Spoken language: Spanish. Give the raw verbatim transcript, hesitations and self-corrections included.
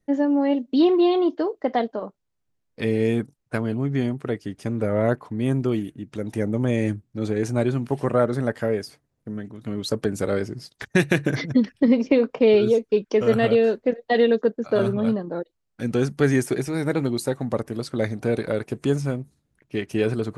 Samuel, bien, bien, ¿y tú? ¿Qué tal todo? Eh, también muy bien por aquí que andaba comiendo y, y planteándome, no sé, escenarios un poco raros en la cabeza, que me, gu- que me gusta pensar a veces. Ok, Entonces, ok, ¿qué ajá, escenario, qué escenario loco te estabas ajá. imaginando ahora? Entonces, pues, y esto- estos escenarios me gusta compartirlos con la gente a ver, a ver qué piensan, qué, qué ya se les